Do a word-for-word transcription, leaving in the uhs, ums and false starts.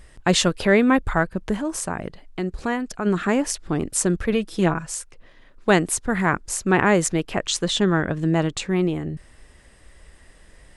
I shall carry my park up the hillside, and plant on the highest point some pretty kiosk, whence, perhaps, my eyes may catch the shimmer of the Mediterranean.